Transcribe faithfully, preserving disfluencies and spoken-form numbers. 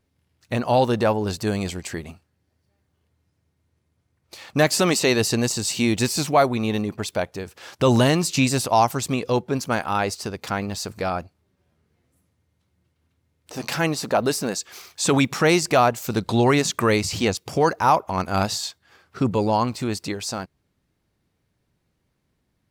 And all the devil is doing is retreating. Next, let me say this, and this is huge. This is why we need a new perspective. The lens Jesus offers me opens my eyes to the kindness of God. To the kindness of God. Listen to this. So we praise God for the glorious grace he has poured out on us who belong to his dear Son.